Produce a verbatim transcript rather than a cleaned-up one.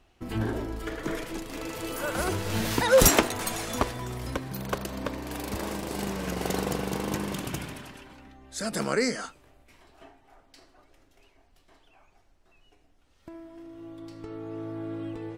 Santa Maria!